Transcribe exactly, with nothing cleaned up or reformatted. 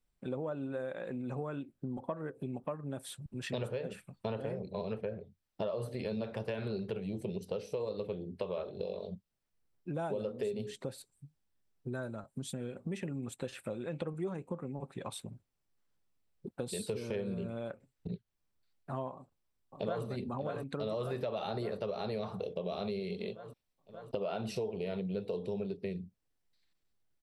اللي هو ال- اللي هو المقر المقر نفسه مش انا فاهم المستشفى، انا فاهم؟ فاهم اه انا فاهم. انا قصدي انك هتعمل انترفيو في المستشفى ولا في ال- تبع ال- لا ولا لا مش التاني. مش تس... لا لا مش مش المستشفى. الانترفيو هيكون ريموتلي اصلا. انت بس مش فاهمني. اه آه، انا فاهمك. قصدي ما هو انا انا الانترفيو قصدي تبع اني تبع اني واحده تبع اني تبع اني شغل يعني من اللي انت قلتهم الاثنين.